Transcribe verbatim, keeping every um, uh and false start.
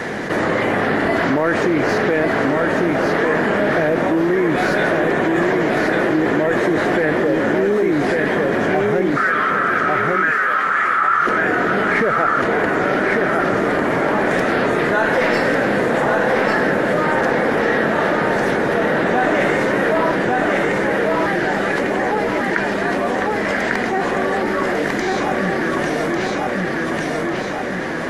Marcy spent, Marcy spent at least, at least, Marcy spent at least, spent at a hundred, a hundred,